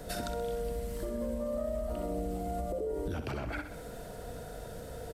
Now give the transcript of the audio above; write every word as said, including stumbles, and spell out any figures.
La palabra.